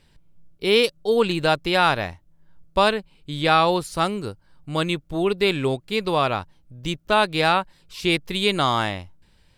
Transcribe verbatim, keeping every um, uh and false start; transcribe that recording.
एह् होली दा तेहार ऐ, पर याओसंग मणिपुर दे लोकें द्वारा दित्ता गेआ क्षेत्री नांऽ ऐ।